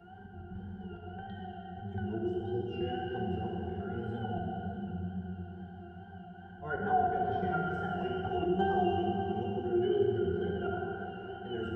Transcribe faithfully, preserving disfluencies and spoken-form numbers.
You notice the whole shaft comes up, there is an opening. Alright, now we've got the shaft assembly out of the housing.